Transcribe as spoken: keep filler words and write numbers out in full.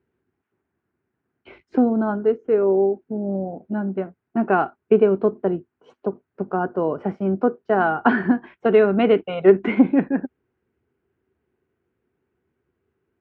そうなんですよ。もう、なんで、なんかビデオ撮ったりととか、あと写真撮っちゃ、それを愛でているっていう。